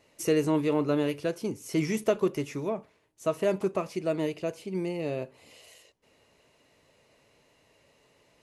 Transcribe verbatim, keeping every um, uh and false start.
C'est les environs de l'Amérique latine. C'est juste à côté, tu vois. Ça fait un peu partie de l'Amérique latine, mais euh,